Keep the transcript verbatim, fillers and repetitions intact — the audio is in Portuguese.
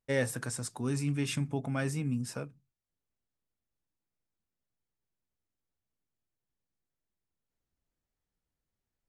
essa com essas coisas e investir um pouco mais em mim, sabe?